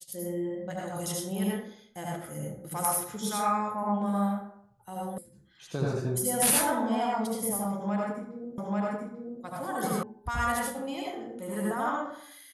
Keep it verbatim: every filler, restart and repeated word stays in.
ao comer, porque faço já com uma extensão, não é? Uma extensão, demora tipo quatro horas. Paras de comer, para hidratar,